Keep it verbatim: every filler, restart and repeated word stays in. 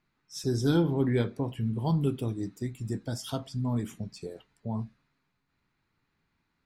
Ses œuvres lui apportent une grande notoriété qui dépasse rapidement les frontières.